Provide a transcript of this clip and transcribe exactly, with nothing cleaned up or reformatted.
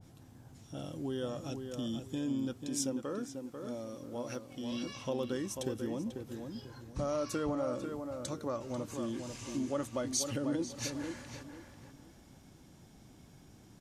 Uh, we are at the end of December. Uh, well, happy holidays to everyone. Uh, today I want to talk about one of the one of my experiments.